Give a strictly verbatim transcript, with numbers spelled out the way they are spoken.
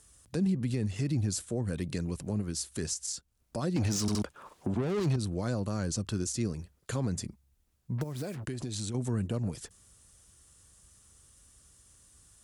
Then he began hitting his forehead again with one of his fists, biting his lip, rolling his wild eyes up to the ceiling, commenting, "But that business is over and done with.